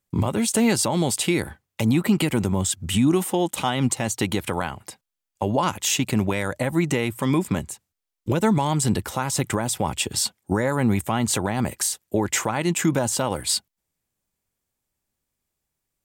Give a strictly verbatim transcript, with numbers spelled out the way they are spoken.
Mother's Day is almost here, and you can get her the most beautiful, time-tested gift around. A watch she can wear every day for movement. Whether mom's into classic dress watches, rare and refined ceramics, or tried-and-true bestsellers,